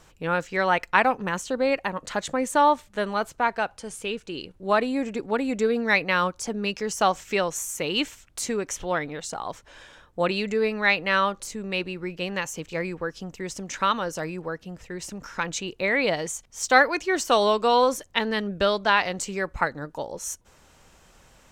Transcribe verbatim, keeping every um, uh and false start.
You know, if you're like, I don't masturbate, I don't touch myself, then let's back up to safety. What are you do- what are you doing right now to make yourself feel safe to exploring yourself? What are you doing right now to maybe regain that safety? Are you working through some traumas? Are you working through some crunchy areas? Start with your solo goals and then build that into your partner goals.